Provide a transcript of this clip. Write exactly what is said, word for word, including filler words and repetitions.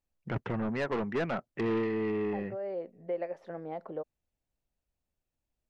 Gastronomía colombiana. Eh, Algo de, de la gastronomía de Colombia.